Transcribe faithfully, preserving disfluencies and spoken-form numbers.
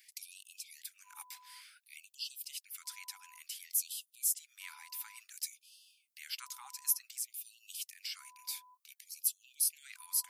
Die hielten ab. Eine Beschäftigtenvertreterin enthielt sich, was die Mehrheit verhinderte. Der Stadtrat ist in diesem Fall nicht entscheidend. Die Position muss neu ausgeschrieben werden.